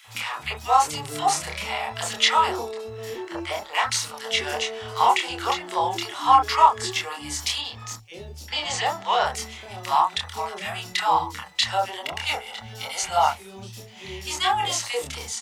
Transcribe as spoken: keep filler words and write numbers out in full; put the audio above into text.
Captain was in foster care as a child, and then lapsed from the church after he got involved in hard drugs during his teens. In his own words, embarked upon a very dark and turbulent period in his life. He's now in his fifties,